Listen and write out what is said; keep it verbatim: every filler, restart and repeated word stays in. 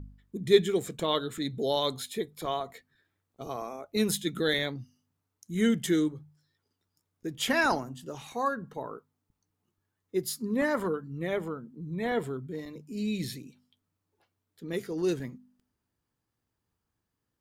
digital photography, blogs, TikTok, uh, Instagram, YouTube. The challenge, the hard part, it's never, never, never been easy to make a living